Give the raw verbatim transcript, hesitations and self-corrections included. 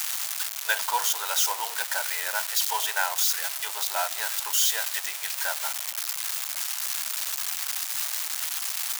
Nel corso della sua lunga carriera espose in Austria, Jugoslavia, Russia ed Inghilterra.